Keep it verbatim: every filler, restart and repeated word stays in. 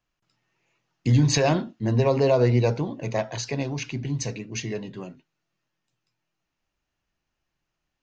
Iluntzean, mendebaldera begiratu eta azken eguzki printzak ikusi genituen.